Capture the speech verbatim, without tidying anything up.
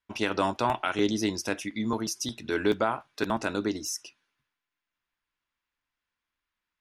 Pierre Dantan a réalisé une statue humoristique de Lebas tenant un obélisque.